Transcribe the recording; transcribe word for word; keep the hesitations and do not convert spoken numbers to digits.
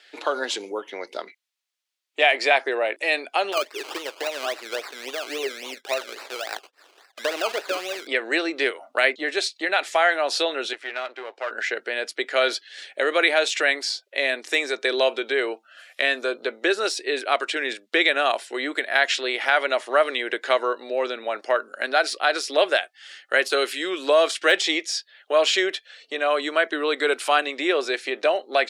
partners and working with them. Yeah, exactly right. And unlike single family house investing, you don't really need partners for that. But in multifamily, you really do, right? You're just, you're not firing on all cylinders if you're not doing a partnership. And it's because everybody has strengths and things that they love to do. And the, the business is opportunity is big enough where you can actually have enough revenue to cover more than one partner. And that's, I just love that, right? So if you love spreadsheets, well, shoot, you know, you might be really good at finding deals. If you don't like